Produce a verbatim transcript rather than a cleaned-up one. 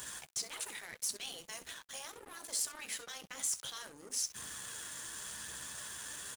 It never hurts me, though I am rather sorry for my best clothes.